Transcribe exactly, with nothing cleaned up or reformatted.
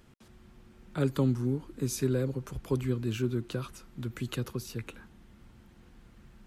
Altenbourg est célèbre pour produire des jeux de cartes depuis quatre siècles.